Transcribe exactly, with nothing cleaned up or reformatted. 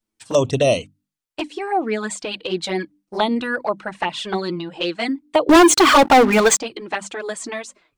flow today. If you're a real estate agent, lender, or professional in New Haven that wants to help our real estate investor listeners